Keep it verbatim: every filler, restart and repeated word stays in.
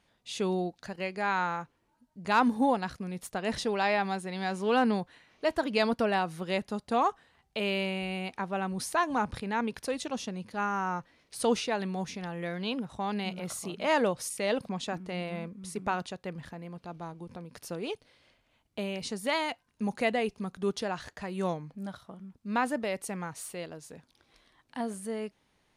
שהוא כרגע, גם הוא, אנחנו נצטרך שאולי המאזינים יעזרו לנו לתרגם אותו, לעברת אותו, אבל המושג מהבחינה המקצועית שלו שנקרא Social Emotional Learning, נכון? אס אי אל או סל, כמו שאת סיפרת שאתם מכנים אותה בהגות המקצועית, שזה מוקד ההתמקדות שלך כיום. נכון. מה זה בעצם הסל הזה? אז